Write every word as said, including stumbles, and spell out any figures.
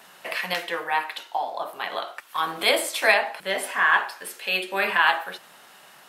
kind of direct all of my look. On this trip, this hat, this Pageboy hat, for